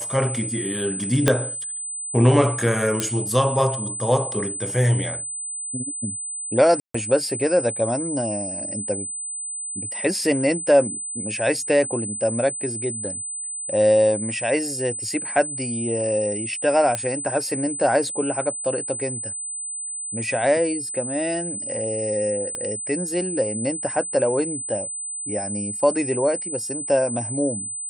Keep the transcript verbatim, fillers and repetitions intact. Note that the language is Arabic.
افكار كتي- جديده، ونومك آه، مش متظبط، والتوتر، انت فاهم يعني. مم. لا، ده مش بس كده، ده كمان آه، انت بت- بتحس ان انت مش عايز تاكل، انت مركز جدا. آه، مش عايز تسيب حد ي- يشتغل عشان انت حاسس ان انت عايز كل حاجة بطريقتك انت. مش عايز كمان آه، آه، تنزل، لان انت حتى لو انت يعني فاضي دلوقتي بس انت مهموم.